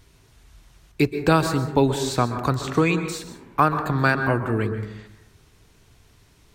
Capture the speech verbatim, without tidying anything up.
It does impose some constraints on command ordering.